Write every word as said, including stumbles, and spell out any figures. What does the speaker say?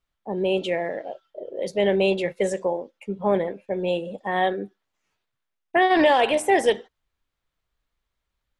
a major, there's been a major physical component for me. Um, I don't know, I guess there's a,